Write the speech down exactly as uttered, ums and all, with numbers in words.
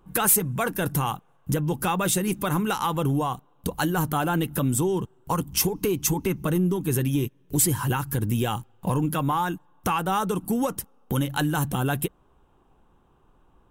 मक्का से बढ़कर था। जब वो काबा शरीफ पर हमला आवर हुआ तो अल्लाह ताला ने कमजोर और छोटे छोटे परिंदों के जरिए उसे हलाक कर दिया और उनका माल, तादाद और कुव्वत उन्हें अल्लाह ताला के